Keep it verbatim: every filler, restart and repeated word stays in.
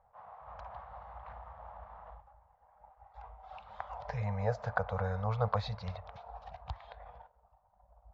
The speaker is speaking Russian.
Три места, которые нужно посетить.